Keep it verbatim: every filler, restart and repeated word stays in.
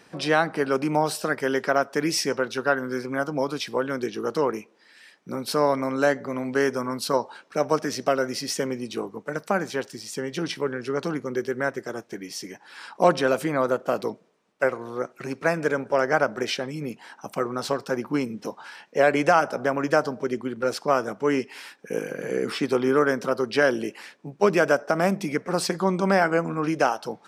Oggi anche lo dimostra che le caratteristiche per giocare in un determinato modo ci vogliono dei giocatori. Non so, non leggo, non vedo, non so, però a volte si parla di sistemi di gioco. Per fare certi sistemi di gioco ci vogliono giocatori con determinate caratteristiche. Oggi alla fine ho adattato, per riprendere un po' la gara, a Brescianini a fare una sorta di quinto e ha ridato, abbiamo ridato un po' di equilibrio alla squadra, poi eh, è uscito Lirone, è entrato Gelli, un po' di adattamenti che però secondo me avevano ridato